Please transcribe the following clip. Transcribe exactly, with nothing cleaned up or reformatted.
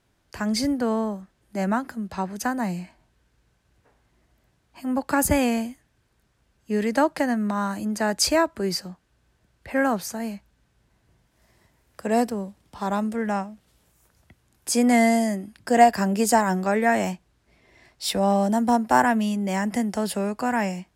당신도 내만큼 바보잖아. 행복하세. 유리 덕혜는 마 인자 치아 뿌이소. 별로 없어. 그래도 바람 불러. 지는 그래 감기 잘 안 걸려. 시원한 밤바람이 내한텐 더 좋을 거라.